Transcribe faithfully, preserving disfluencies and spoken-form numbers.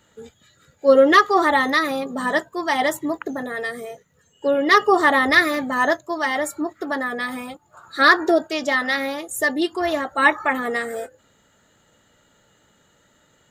Corona को हराना है, भारत को वायरस मुक्त बनाना है। कोरोना को हराना है, भारत को वायरस मुक्त बनाना है। हाथ धोते जाना है, सभी को यह पाठ पढ़ाना है।